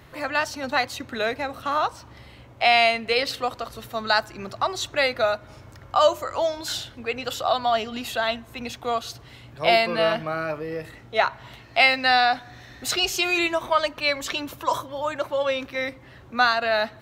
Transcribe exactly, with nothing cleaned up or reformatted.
We hebben laatst zien dat wij het super leuk hebben gehad. En deze vlog dachten we van, we laten iemand anders spreken over ons. Ik weet niet of ze allemaal heel lief zijn. Fingers crossed. Hopen en, uh, maar weer. Ja. En uh, misschien zien we jullie nog wel een keer. Misschien vloggen we ooit nog wel weer een keer. Maar uh,